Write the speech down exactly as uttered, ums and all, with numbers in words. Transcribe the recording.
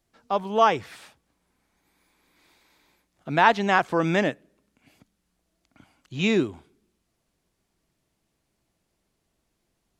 of life. Imagine that for a minute. You